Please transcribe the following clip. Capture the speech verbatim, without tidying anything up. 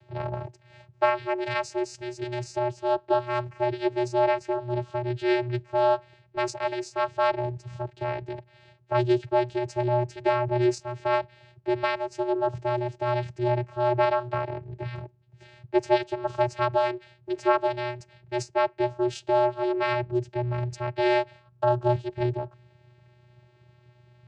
با همین اساس لزوم سفر با همکاری وزارت امور خارجه آمریکا مسئله سفر را انتخاب کرده و یک بانک اطلاعاتی درباره سفر به مناطق مختلف در اختیار کاربران قرار می‌دهد، به طوری که مخاطبان می‌توانند نسبت به هشدارهای مربوط به منطقه آگاهی پیدا کنند.